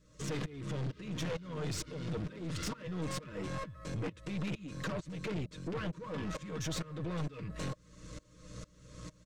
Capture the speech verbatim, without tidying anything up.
C D van D J Noise op de Wave tweehonderdtwee. Met P B E, Cosmic eight, Rank one, Future Sound of London.